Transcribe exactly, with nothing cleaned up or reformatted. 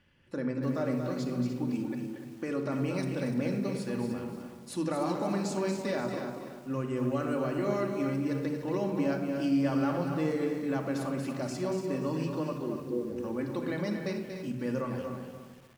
Tremendo talento, eso es indiscutible, pero también es tremendo ser humano. Su trabajo comenzó en teatro, lo llevó a Nueva York y hoy en día está en Colombia, y hablamos de la personificación de dos íconos, Roberto Clemente y Pedro Navaja.